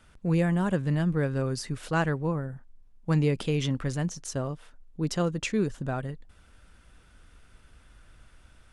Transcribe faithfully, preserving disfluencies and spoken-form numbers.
We are not of the number of those who flatter war. When the occasion presents itself, we tell the truth about it.